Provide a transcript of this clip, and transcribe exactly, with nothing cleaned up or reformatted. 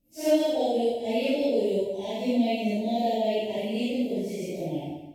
ഉത്സവ പൗരോ അയ്യപ്പ ഗുരു ആദ്യമായി നിർമ്മാതാവായി അരങ്ങേറ്റം കുറിച്ച ചിത്രമാണ്.